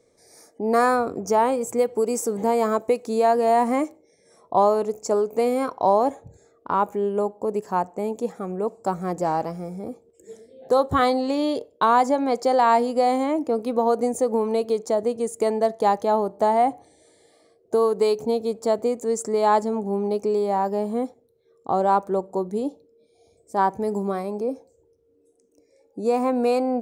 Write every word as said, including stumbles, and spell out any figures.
ना जाए, इसलिए पूरी सुविधा यहाँ पे किया गया है। और चलते हैं और आप लोग को दिखाते हैं कि हम लोग कहाँ जा रहे हैं। तो फाइनली आज हम एच एल आ ही गए हैं, क्योंकि बहुत दिन से घूमने की इच्छा थी कि इसके अंदर क्या क्या होता है, तो देखने की इच्छा थी, तो इसलिए आज हम घूमने के लिए आ गए हैं और आप लोग को भी साथ में घुमाएंगे। यह है मेन